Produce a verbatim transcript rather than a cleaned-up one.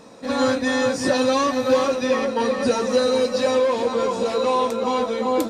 سلام دادی منتظر جواب سلام بودی